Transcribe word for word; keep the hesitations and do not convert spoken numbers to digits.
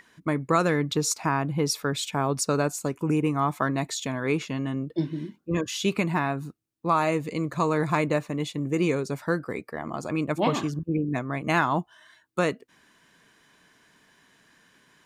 My brother just had his first child, so that's like leading off our next generation. And, mm-hmm. you know, she can have live in color, high definition videos of her great grandmas. I mean, of yeah. course she's meeting them right now, but